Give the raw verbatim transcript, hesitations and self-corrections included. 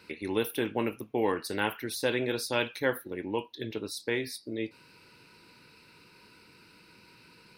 He lifted one of the boards, and after setting it aside carefully, looked into the space beneath.